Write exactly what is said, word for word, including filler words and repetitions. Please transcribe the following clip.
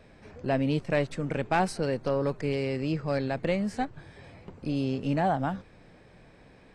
La ministra ha hecho un repaso de todo lo que dijo en la prensa y, y nada más.